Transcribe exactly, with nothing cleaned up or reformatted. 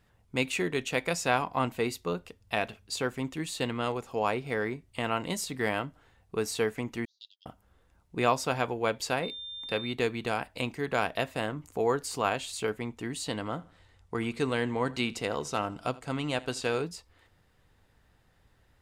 Make sure to check us out on Facebook at Surfing Through Cinema with Hawaii Harry and on Instagram with Surfing Through Cinema. We also have a website, www.anchor.fm forward slash Surfing Through Cinema, where you can learn more details on upcoming episodes,